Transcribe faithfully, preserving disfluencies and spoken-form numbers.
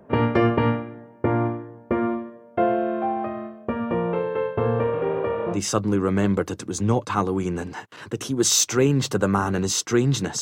He suddenly remembered that it was not Halloween, and that he was strange to the man in his strangeness.